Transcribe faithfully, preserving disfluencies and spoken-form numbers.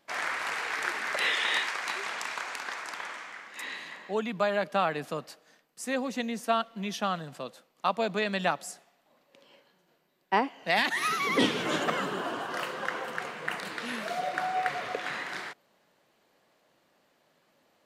Oli Bajraktari, thot, pse hoqe nishanin, thot, apo e bëje me laps? Eh? Eh?